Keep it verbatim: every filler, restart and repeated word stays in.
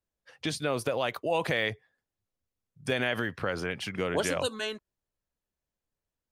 just knows that, like, well, okay, then every president should go to Wasn't jail. The main